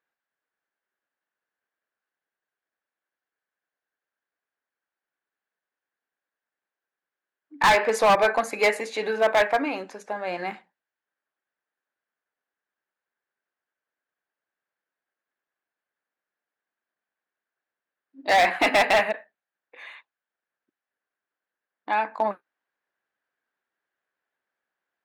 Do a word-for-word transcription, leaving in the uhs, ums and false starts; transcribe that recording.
Aí o pessoal vai conseguir assistir dos apartamentos também, né? É. Ah, com